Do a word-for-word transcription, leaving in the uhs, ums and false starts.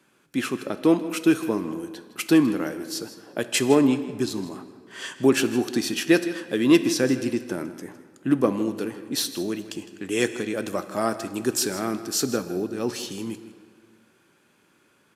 Пишут о том, что их волнует, что им нравится, от чего они без ума. Больше двух тысяч лет о вине писали дилетанты, любомудры, историки, лекари, адвокаты, негацианты, садоводы, алхимики.